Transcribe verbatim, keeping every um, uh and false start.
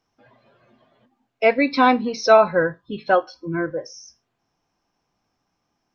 Every time he saw her he felt nervous.